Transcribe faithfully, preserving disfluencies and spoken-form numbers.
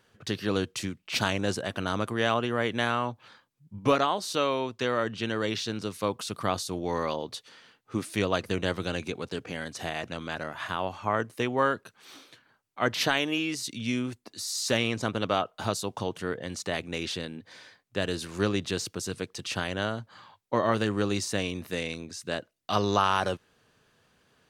particular to China's economic reality right now. But also, there are generations of folks across the world who feel like they're never going to get what their parents had, no matter how hard they work. Are Chinese youth saying something about hustle culture and stagnation that is really just specific to China? Or are they really saying things that a lot of